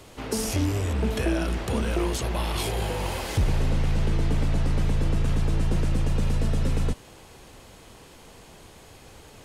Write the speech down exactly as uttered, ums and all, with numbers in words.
Siente al poderoso bajo.